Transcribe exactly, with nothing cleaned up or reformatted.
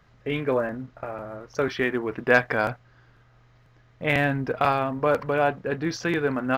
England, uh, associated with Decca, and um, but but I, I do see them enough